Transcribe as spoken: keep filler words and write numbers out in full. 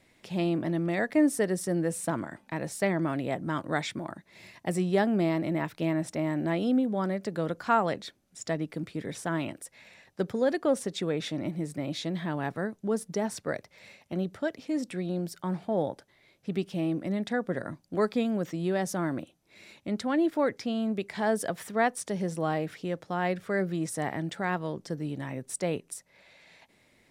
came an American citizen this summer at a ceremony at Mount Rushmore. As a young man in Afghanistan, Naimi wanted to go to college, study computer science. The political situation in his nation, however, was desperate, and he put his dreams on hold. He became an interpreter, working with the U S Army. In twenty fourteen, because of threats to his life, he applied for a visa and traveled to the United States.